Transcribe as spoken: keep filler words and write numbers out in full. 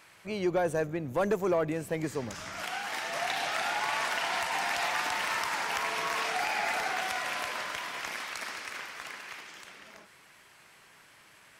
You guys have been wonderful audience. Thank you so much.